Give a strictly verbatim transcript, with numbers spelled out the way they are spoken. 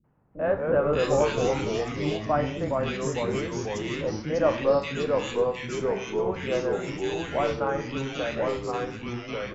S seven four four two five six zero and date of birth, date of birth, zero zero one nine two seven.